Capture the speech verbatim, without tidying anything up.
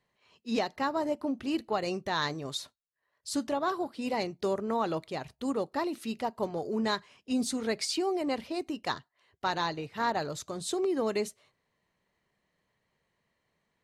y acaba de cumplir cuarenta años. Su trabajo gira en torno a lo que Arturo califica como una insurrección energética para alejar a los consumidores